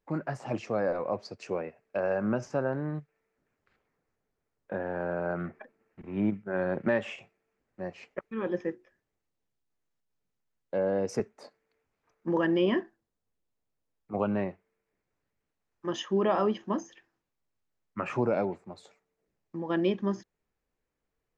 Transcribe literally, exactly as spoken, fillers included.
يكون اسهل شويه او ابسط شويه. آه مثلا، آه نجيب آه ماشي ماشي. راجل ولا ست؟ آه ست. مغنية؟ مغنيه. مشهورة قوي في مصر؟ مشهوره قوي في مصر. مغنية مصر؟